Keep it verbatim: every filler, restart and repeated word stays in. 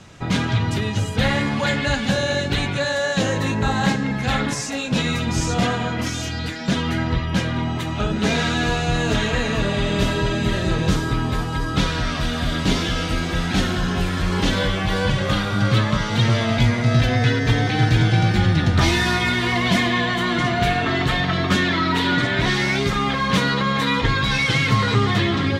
'Tis then when the hurdy-gurdy man comes singing songs of